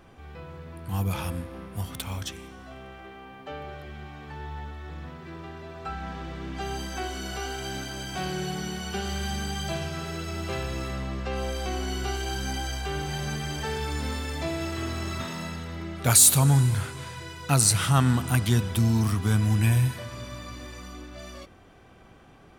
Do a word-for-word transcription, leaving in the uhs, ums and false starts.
ما به هم محتاجیم. دستامون از هم اگه دور بمونه